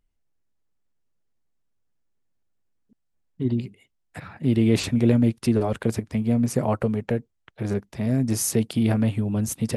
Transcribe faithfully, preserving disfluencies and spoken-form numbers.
irrigation के लिए हम एक चीज़ और कर सकते हैं कि हम इसे ऑटोमेटेड कर सकते हैं, जिससे कि हमें ह्यूमंस नहीं